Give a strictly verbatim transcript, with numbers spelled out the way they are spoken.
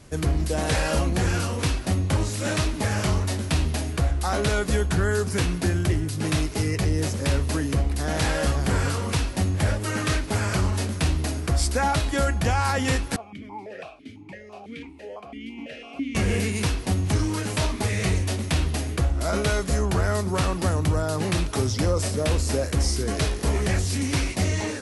Down, down, down, down. I love your curves and believe me, it is every pound, every pound. Stop your diet. Do it for me. Do it for me. I love you round, round, round, round, 'cause you're so sexy.